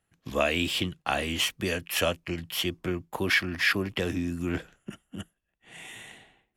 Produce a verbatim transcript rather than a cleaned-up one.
weichen Eisbär, Zottel, Zippel, Kuschel, Schulterhügel.